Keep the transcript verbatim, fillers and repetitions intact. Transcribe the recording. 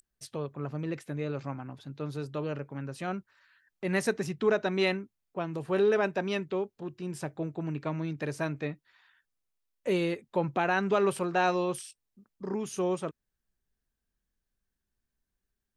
todo, por la familia extendida de los Romanovs. Entonces, doble recomendación. En esa tesitura también, cuando fue el levantamiento, Putin sacó un comunicado muy interesante eh, comparando a los soldados rusos, a